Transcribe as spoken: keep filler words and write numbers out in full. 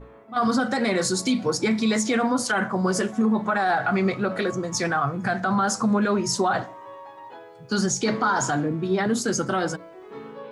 vamos a tener esos tipos. Y aquí les quiero mostrar cómo es el flujo para, a mí me, lo que les mencionaba, me encanta más como lo visual. Entonces, ¿qué pasa? Lo envían ustedes a través de